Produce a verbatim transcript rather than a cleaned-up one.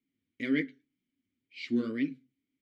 Eric Schwering,